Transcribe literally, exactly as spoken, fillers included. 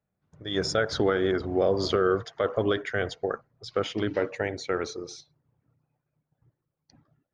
The Essex Way is well served by public transport, especially by train services.